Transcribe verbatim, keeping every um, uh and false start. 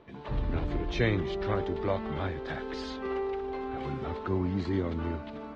Now for a change, try to block my attacks. I will not go easy on you.